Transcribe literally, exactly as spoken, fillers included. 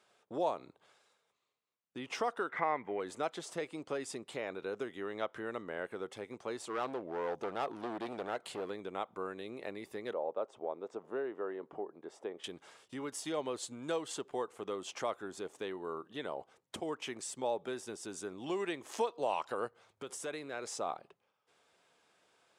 One, the trucker convoy is not just taking place in Canada. They're gearing up here in America. They're taking place around the world. They're not looting. They're not killing. They're not burning anything at all. That's one. That's a very, very important distinction. You would see almost no support for those truckers if they were, you know, torching small businesses and looting Foot Locker, but setting that aside.